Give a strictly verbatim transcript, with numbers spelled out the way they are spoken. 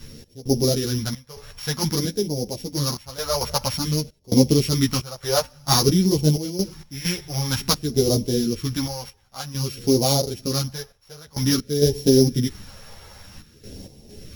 Popular y el Ayuntamiento se comprometen, como pasó con la Rosaleda o está pasando con otros ámbitos de la ciudad, a abrirlos de nuevo y un espacio que durante los últimos años fue bar, restaurante, se reconvierte, se utiliza